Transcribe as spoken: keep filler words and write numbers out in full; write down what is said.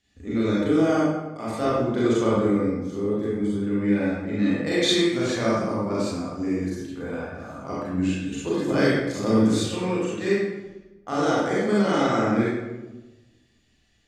Είναι τριάντα. Αυτά που τέλος πάντων θεωρώ ότι έχουν στην τελειομήρα είναι έξι. Βασικά θα πάω πάλι σε ένα playlist εκεί πέρα, Apple Music και Spotify, θα τα βρείτε στις songs, ok. Αλλά έχουμε ένα